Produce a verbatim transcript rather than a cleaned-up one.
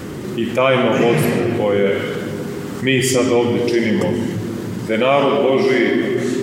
i tajno vodstvo koje mi sad ovdje činimo, gde narod Božiji